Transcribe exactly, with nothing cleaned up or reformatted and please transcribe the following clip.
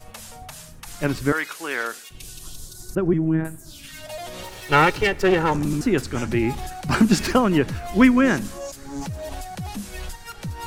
And it's very clear that we win. Now, I can't tell you how messy it's going to be, but I'm just telling you, we win.